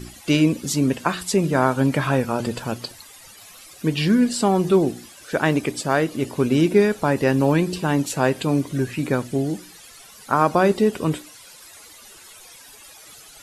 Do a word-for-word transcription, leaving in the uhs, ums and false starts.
den sie mit achtzehn Jahren geheiratet hat. Mit Jules Sandeau, für einige Zeit ihr Kollege bei der neuen Kleinzeitung Le Figaro, arbeitet und